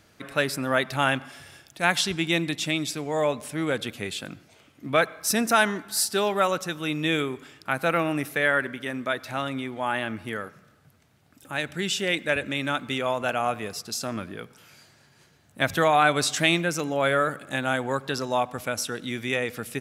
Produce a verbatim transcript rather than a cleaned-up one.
place in the right time to actually begin to change the world through education. But since I'm still relatively new, I thought it only fair to begin by telling you why I'm here. I appreciate that it may not be all that obvious to some of you. After all, I was trained as a lawyer, and I worked as a law professor at U V A for fifteen